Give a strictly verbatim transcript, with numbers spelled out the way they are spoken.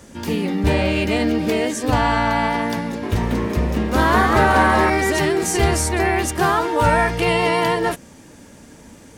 He made in his life. My brothers and sisters, come work in the